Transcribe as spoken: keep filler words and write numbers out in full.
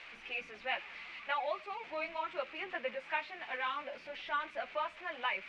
this case as well. Now also going on to appeal that the discussion around Sushant's personal life